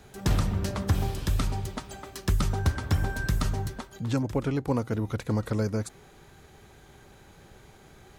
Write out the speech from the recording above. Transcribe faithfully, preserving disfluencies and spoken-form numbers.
Jambo pote lipo na karibu katika makala idhaa